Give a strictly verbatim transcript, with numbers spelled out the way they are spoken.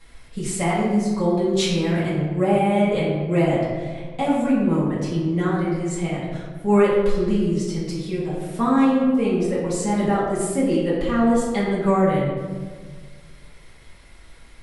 He sat in his golden chair and read and read. Every moment he nodded his head, for it pleased him to hear the fine things that were said about the city, the palace, and the garden.